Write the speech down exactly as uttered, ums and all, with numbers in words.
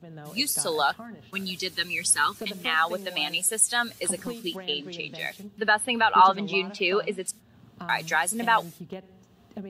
used to look when you did them yourself, so and now with the Mani system is a complete game changer. The best thing about Olive and June too is it's dry. It dries in about